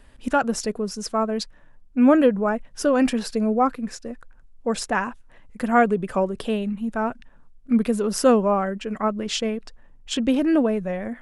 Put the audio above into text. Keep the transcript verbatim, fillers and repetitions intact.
He thought the stick was his father's, and wondered why so interesting a walking stick, or staff, it could hardly be called a cane, he thought, because it was so large and oddly shaped, should be hidden away there,